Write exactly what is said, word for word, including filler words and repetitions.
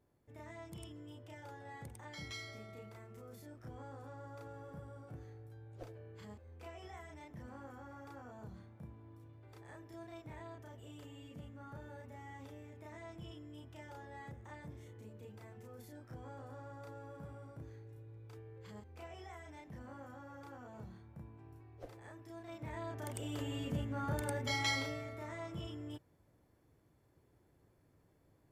Tanging ikaw lang ang titik ng puso ko. Ha, kailangan ko ang tunay na pag-ibig mo, dahil tanging ikaw lang ang titik ng puso ko. Ha, kailangan ko ang tunay na pag-ibig mo, dahil